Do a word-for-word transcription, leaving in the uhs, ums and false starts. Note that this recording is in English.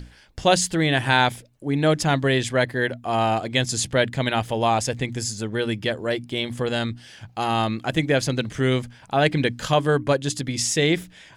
plus three and a half. We know Tom Brady's record uh, against the spread coming off a loss. I think this is a really get-right game for them. Um, I think they have something to prove. I like him to cover, but just to be safe,